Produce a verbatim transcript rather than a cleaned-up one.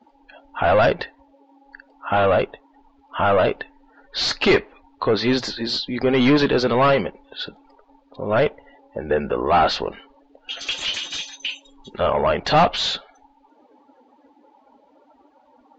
highlight, highlight, highlight, skip, because he's, he's you're going to use it as an alignment. So, alright, and then the last one. Now align tops.